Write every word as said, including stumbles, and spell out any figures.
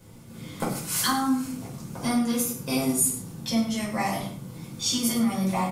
Um, and this is Ginger Red. She's in really bad